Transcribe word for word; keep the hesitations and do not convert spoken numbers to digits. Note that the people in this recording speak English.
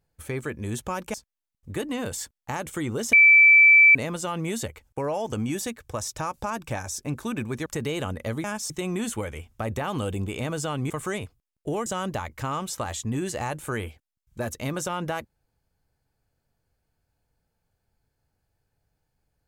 Favorite news podcast? Good news. Ad-free listening on Amazon Music for all the music plus top podcasts included with your up-to-date on everything newsworthy by downloading the Amazon Music for free or amazon.com slash news ad free. That's Amazon dot com.